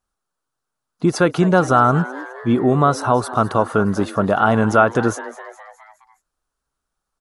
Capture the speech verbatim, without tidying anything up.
Die zwei Kinder sahen, wie Omas Hauspantoffeln sich von der einen Seite des